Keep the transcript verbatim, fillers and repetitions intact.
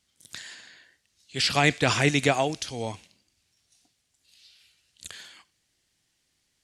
Hier schreibt der heilige Autor: